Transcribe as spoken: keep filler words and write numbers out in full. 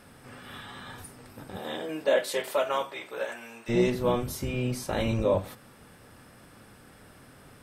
And that's it for now, people, and this is Vamsi signing off.